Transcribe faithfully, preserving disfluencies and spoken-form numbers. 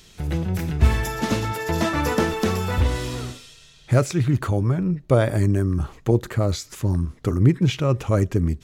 Herzlich willkommen bei einem Podcast von Dolomitenstadt, heute mit